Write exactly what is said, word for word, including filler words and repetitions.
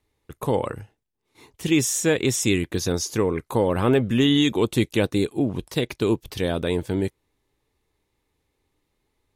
Kar. Trisse är cirkusens trollkar. Han är blyg och tycker att det är otäckt att uppträda inför mycket.